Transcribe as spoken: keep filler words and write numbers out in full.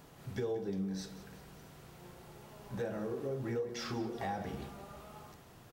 buildings that are a real true abbey.